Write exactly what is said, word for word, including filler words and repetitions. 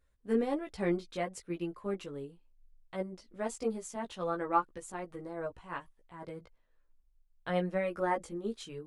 The man returned Jed's greeting cordially, and, resting his satchel on a rock beside the narrow path, added, "I am very glad to meet you.